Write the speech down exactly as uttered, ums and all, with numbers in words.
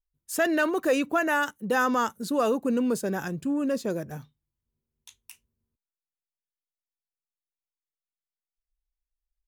sannan muka yi kwana dama zuwa rukunin masana'antu na Sharaɗa.